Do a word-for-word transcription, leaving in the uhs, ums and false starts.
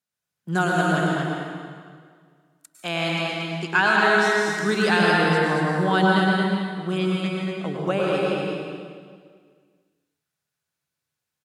None of them win. And the Islanders, greedy Islanders, were one win away